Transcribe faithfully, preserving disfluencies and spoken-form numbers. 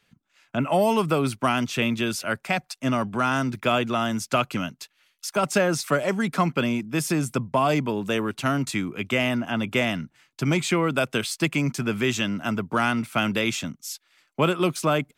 And all of those brand changes are kept in our brand guidelines document. Scott says for every company, this is the Bible they return to again and again to make sure that they're sticking to the vision and the brand foundations. What it looks like